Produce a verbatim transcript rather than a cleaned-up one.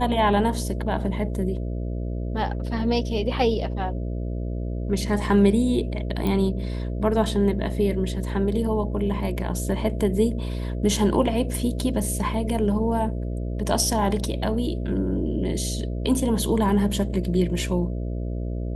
خلي على نفسك بقى في الحتة دي. ما فهماك، هي دي حقيقة فعلا. مش هتحمليه يعني، برضو عشان نبقى فير، مش هتحمليه هو كل حاجة. اصل الحتة دي مش هنقول عيب فيكي، بس حاجة اللي هو بتأثر عليكي قوي، مش انتي اللي مسؤولة عنها بشكل كبير، مش هو.